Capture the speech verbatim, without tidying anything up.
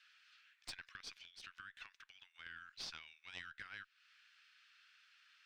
It's an impressive holster, very comfortable to wear, so whether you're a guy or